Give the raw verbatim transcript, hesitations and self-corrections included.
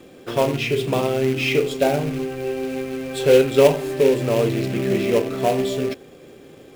Conscious mind shuts down, turns off those noises because you're concentrating